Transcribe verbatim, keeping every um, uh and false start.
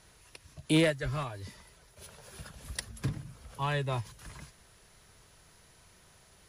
ਇਹ ਹੈ ਜਹਾਜ਼ ਆਏ ਦਾ